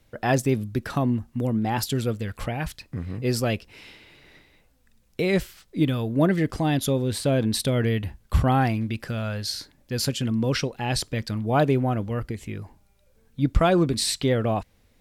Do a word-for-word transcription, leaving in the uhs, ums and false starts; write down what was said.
as they've become more masters of their craft, mm-hmm. is like, if, you know, one of your clients all of a sudden started crying because there's such an emotional aspect on why they want to work with you, you probably would have been scared off.